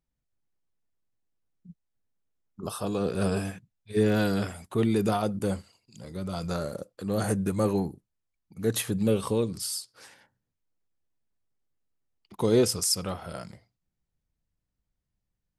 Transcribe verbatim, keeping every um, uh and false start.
خلاص. يا كل ده عدى يا جدع، ده الواحد دماغه ما جاتش في دماغي خالص. كويسة الصراحة يعني.